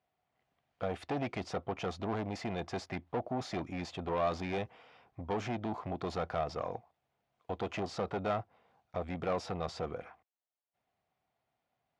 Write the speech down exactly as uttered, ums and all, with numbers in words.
Aj vtedy, keď sa počas druhej misijnej cesty pokúsil ísť do Ázie, Boží duch mu to zakázal. Otočil sa teda a vybral sa na sever.